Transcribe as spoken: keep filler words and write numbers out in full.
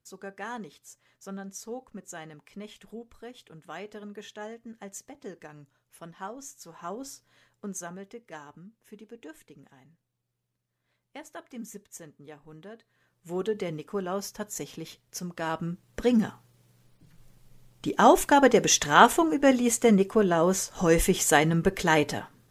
sogar gar nichts, sondern zog mit seinem Knecht Ruprecht und weiteren Gestalten als Bettelgang von Haus zu Haus und sammelte Gaben für die Bedürftigen ein. Erst ab dem siebzehnten Jahrhundert wurde der Nikolaus tatsächlich zum Gabenbringer. Die Aufgabe der Bestrafung überließ der Nikolaus häufig seinem Begleiter.